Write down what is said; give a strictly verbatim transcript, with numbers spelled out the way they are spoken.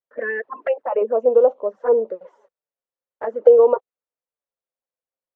compensar eso haciendo las cosas antes. Así tengo más.